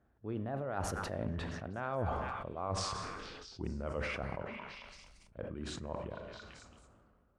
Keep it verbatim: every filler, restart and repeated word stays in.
We never ascertained, and now, alas, we never shall. At least not yet.